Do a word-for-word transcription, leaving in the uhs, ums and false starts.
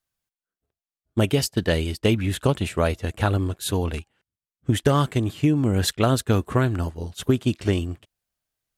My guest today is debut Scottish writer Callum McSorley, whose dark and humorous Glasgow crime novel, Squeaky Clean,